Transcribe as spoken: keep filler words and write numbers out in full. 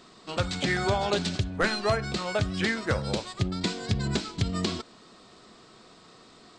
Left you all it went right and left you go.